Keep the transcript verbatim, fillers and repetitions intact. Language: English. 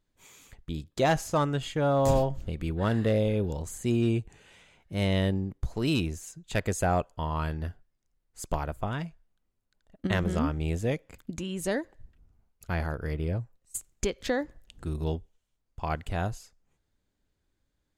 be guests on the show. Maybe one day, we'll see. And please check us out on Spotify, mm-hmm. Amazon Music, Deezer, iHeartRadio, Stitcher, Google Podcasts.